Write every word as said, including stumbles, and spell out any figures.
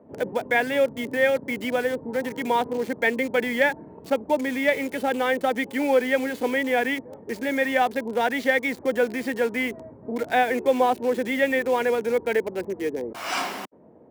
पहले और तीसरे और पीजी वाले जो स्टूडेंट जिनकी मास प्रमोशन पेंडिंग पड़ी हुई है सबको मिली है, इनके साथ नाइंसाफ़ी क्यों हो रही है मुझे समझ नहीं आ रही। इसलिए मेरी आपसे गुजारिश है कि इसको जल्दी से जल्दी इनको मास प्रमोशन दी जाए, नहीं तो आने वाले दिनों में कड़े प्रदर्शन किए जाएंगे।